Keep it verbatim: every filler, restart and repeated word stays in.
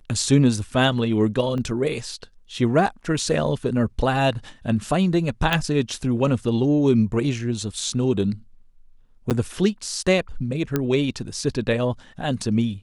As soon as the family were gone to rest, she wrapped herself in her plaid, and finding a passage through one of the low embrasures of Snowdon, with a fleet step made her way to the citadel and to me.